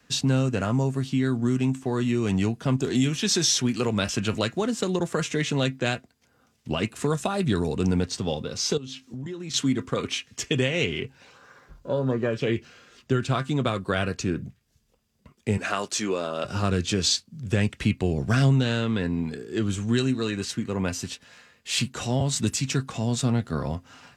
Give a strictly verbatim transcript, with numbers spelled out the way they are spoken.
Just know that I'm over here rooting for you and you'll come through. It was just a sweet little message of like, what is a little frustration like that like for a five-year-old in the midst of all this? So it's really sweet approach. Today, oh my gosh, I, they're talking about gratitude and how to uh, how to just thank people around them. And it was really, really the sweet little message. She calls, the teacher calls on a girl